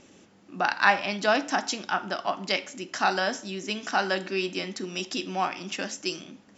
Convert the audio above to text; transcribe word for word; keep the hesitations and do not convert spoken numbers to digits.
but I enjoy touching up the objects the colours using colour gradient to make it more interesting